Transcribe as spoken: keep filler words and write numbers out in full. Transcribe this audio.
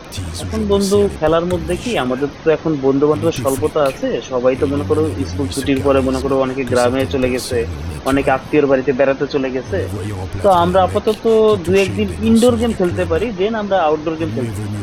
এখন বন্ধু খেলার মধ্যে কি আমাদের তো এখন বন্ধু বান্ধবের স্বল্পতা আছে, সবাই তো মনে করো স্কুল ছুটির পরে মনে করো অনেকে গ্রামে চলে গেছে, অনেকে আত্মীয়র বাড়িতে বেড়াতে চলে গেছে। তো আমরা আপাতত দু একদিন ইনডোর গেম খেলতে পারি, দেন আমরা আউটডোর গেম খেলতে